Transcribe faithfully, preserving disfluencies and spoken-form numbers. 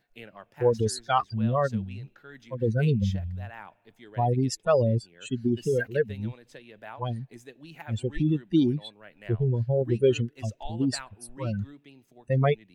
in our pastors as well, so we encourage you to check that out if you're ready to get plugged in here. The second thing I want to tell you about is that we have Regroup going on right now. Regroup is all about regrouping for community.